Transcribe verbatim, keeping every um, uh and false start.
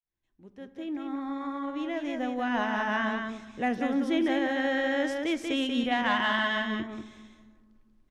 Butateino birade dauan, las donzelas te seguirán.